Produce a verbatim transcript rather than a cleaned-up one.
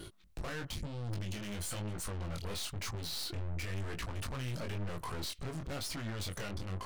Prior to the beginning of filming for Limitless, which was in January twenty twenty, I didn't know Chris, but over the past three years I've gotten to know